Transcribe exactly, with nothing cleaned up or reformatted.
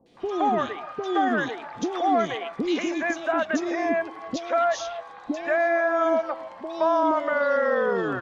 forty, thirty, twenty, he's inside the ten, touchdown, Bombers!